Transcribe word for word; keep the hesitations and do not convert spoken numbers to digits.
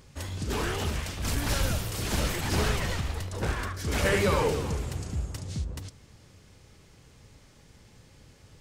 K O